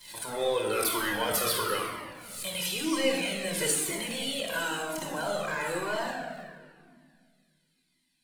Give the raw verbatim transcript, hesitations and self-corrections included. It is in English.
Oh, that's where he wants us to go. And if you live in the vicinity of the Well of Iowa,